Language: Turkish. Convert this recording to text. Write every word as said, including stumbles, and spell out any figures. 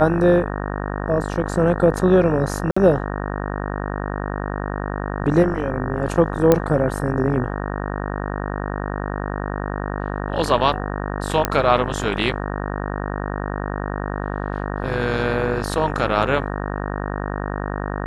Ben de az çok sana katılıyorum aslında da bilemiyorum ya. Çok zor karar senin dediğin gibi. O zaman son kararımı söyleyeyim. Ee, son kararım